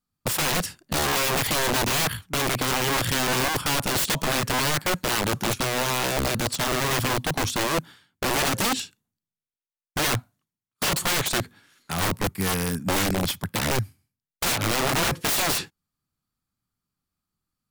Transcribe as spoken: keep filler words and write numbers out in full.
feit. En uh, we gingen dit weg, denk ik, in de hele gaten en stappen mee te maken. Nou, dat is wel, uh, dat zal wel even aan de toekomst hebben. Maar wat het is, ja, groot vraagstuk. Nou, hopelijk uh, de Nederlandse partijen. Ja, dat is precies.